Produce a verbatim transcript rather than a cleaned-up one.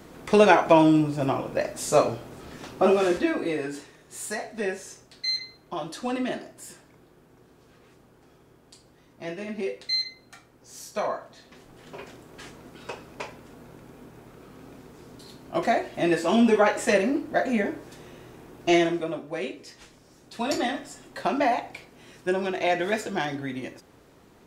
pulling out bones and all of that. So what I'm going to do is set this on twenty minutes and then hit start. Okay, and it's on the right setting right here. And I'm going to wait twenty minutes, come back, then I'm going to add the rest of my ingredients.